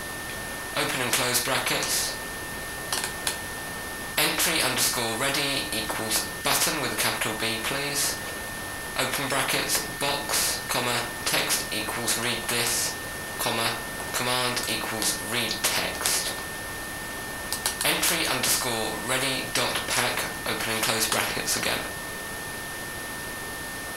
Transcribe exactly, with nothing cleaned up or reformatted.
open and close brackets, entry underscore ready equals button with a capital B please, open brackets, box, comma, text equals read this, comma, command equals read text. Entry underscore ready dot pack, open and close brackets again.